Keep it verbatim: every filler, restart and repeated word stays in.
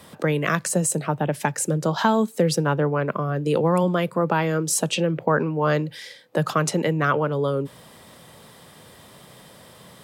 brain axis and how that affects mental health. There's another one on the oral microbiome, such an important one. The content in that one alone